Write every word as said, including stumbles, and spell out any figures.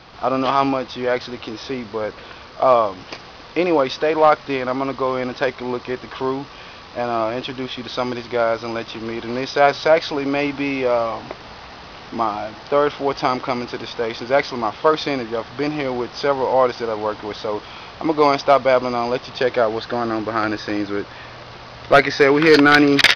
I don't know how much you actually can see, but um, anyway, stay locked in. I'm gonna go in and take a look at the crew and uh, introduce you to some of these guys and let you meet. And this is actually maybe um, my third, fourth time coming to the station. It's actually my first interview. I've been here with several artists that I've worked with, so I'm gonna go and stop babbling on, let you check out what's going on behind the scenes with. Like I said, we're here at ninety.